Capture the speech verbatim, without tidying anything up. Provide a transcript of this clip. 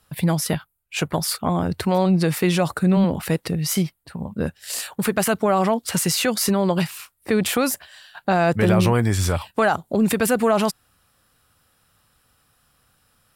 financière, je pense. Hein. Tout le monde fait genre que non, en fait, euh, si. Tout le monde, euh, on fait pas ça pour l'argent, ça c'est sûr, sinon on aurait fait autre chose. Euh, Mais l'argent est nécessaire. Voilà, on ne fait pas ça pour l'argent.